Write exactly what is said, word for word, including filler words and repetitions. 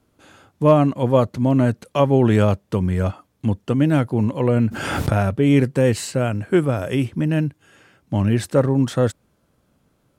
vaan ovat monet avuliaattomia, mutta minä kun olen pääpiirteissään hyvä ihminen, monista runsaista